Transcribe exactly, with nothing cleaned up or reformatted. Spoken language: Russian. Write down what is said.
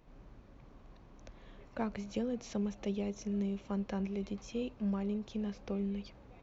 как сделать самостоятельный фонтан для детей маленький настольный